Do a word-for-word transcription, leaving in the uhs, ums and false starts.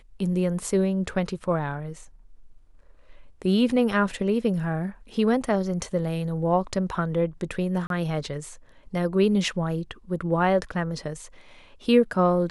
in the ensuing twenty-four hours. The evening after leaving her, he went out into the lane and walked and pondered between the high hedges, now greenish-white with wild clematis, here called